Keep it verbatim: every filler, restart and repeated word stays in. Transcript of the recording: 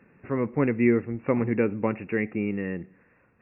from a point of view from someone who does a bunch of drinking and